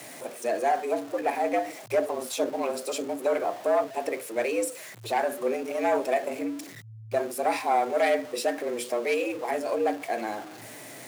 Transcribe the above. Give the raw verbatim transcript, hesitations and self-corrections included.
زعزعت بياخد كل حاجه، جاب خمستاشر جون ولا ستاشر جون في دوري الابطال، هاتريك في باريس، مش عارف جولين هنا وثلاثه هنا. كان بصراحه مرعب بشكل مش طبيعي. وعايز اقول لك انا